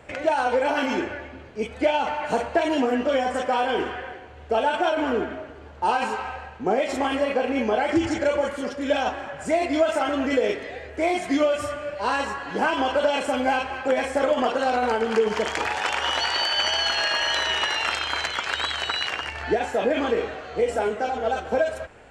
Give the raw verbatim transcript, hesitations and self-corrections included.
इतक्या आग्रहाने इतक्या हट्टाने म्हणतो याचं कारण कलाकार म्हणून आज महेश मांजरेकरांनी मराठी चित्रपट सृष्टीला जे दिवस आणून दिले तेच दिवस आज ह्या मतदारसंघात तो या सर्व मतदारांना आणून देऊ शकतो। या सभेमध्ये हे सांगताना मला खरंच